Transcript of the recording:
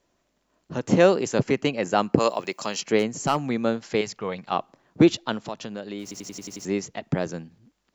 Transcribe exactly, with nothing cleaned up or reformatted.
Her tale is a fitting example of the constraints some women face growing up, which unfortunately exist at present.